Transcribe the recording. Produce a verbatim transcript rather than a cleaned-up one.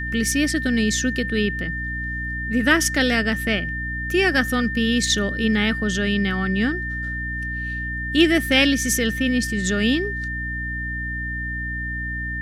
πλησίασε τον Ιησού και του είπε «Διδάσκαλε αγαθέ, τι αγαθόν ποιήσω ή να έχω ζωήν αιώνιον, ή δε θέλεις εισελθήν εις τη ζωήν?»